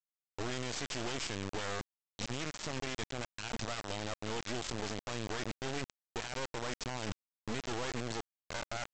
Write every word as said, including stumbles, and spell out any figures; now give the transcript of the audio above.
we're in a situation where you needed somebody to kind of add to that lineup. Noah Juleson wasn't playing great, and really, they had it at the right time, made the right moves at that